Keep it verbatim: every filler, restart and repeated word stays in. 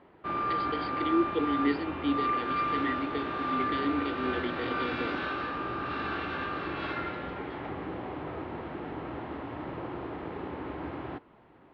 Es descriu com la més antiga revista mèdica publicada amb regularitat al món.